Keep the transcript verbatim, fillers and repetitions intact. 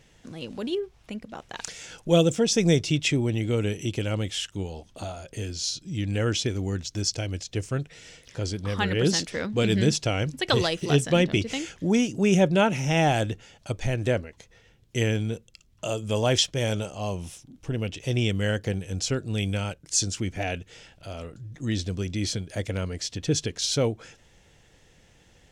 What do you think about that? Well, the first thing they teach you when you go to economics school uh, is you never say the words "this time it's different," because it never one hundred percent is. True. But mm-hmm. in this time, it's like a life it, lesson. It might don't be. You think? We we have not had a pandemic in uh, the lifespan of pretty much any American, and certainly not since we've had uh, reasonably decent economic statistics. So